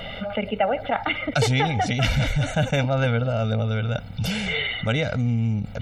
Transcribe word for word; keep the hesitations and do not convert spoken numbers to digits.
cerquita vuestra. Ah, sí, sí, además de verdad, además de verdad. María,